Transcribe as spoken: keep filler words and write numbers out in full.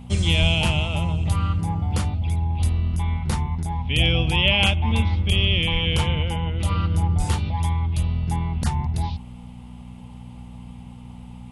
Feel the atmosphere.